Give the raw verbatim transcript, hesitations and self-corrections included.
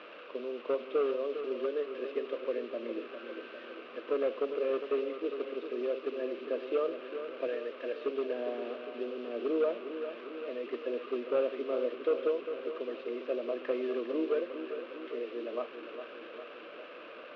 con un costo de once millones trescientos cuarenta mil. Después de la compra de este vehículo se procedió a hacer una licitación para la instalación de una, de una grúa en el que se le adjudicó a la firma Bertotto, que comercializa la marca Hydro Gruber, que es de la baja.